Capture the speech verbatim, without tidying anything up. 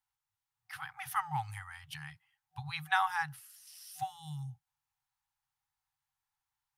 Correct me if I'm wrong here, A J, but we've now had four